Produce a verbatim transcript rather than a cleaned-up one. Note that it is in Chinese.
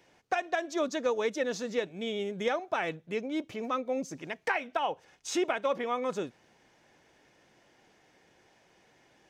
单单就这个违建的事件，你两百零一平方公尺给人家盖到七百多平方公尺。